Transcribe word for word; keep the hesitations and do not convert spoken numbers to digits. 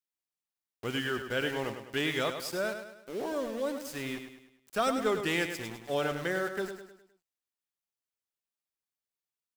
Whether you're betting on a big upset or a one seed, it's time to go dancing on America's